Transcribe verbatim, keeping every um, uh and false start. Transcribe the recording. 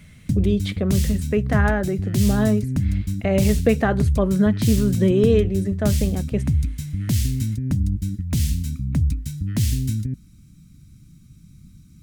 política muito respeitada e tudo mais, é, respeitado os povos nativos deles, então assim, a questão